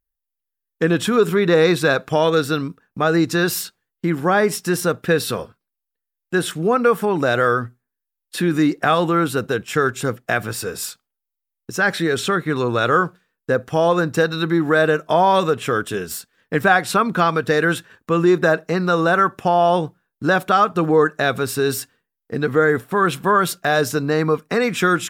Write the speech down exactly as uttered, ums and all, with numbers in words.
In the two or three days that Paul is in Miletus, he writes this epistle, this wonderful letter to the elders at the church of Ephesus. It's actually a circular letter that Paul intended to be read at all the churches. In fact, some commentators believe that in the letter Paul left out the word Ephesus in the very first verse, as the name of any church